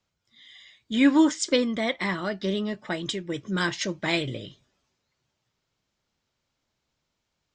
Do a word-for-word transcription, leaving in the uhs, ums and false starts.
You will spend that hour getting acquainted with Marshall Bailey.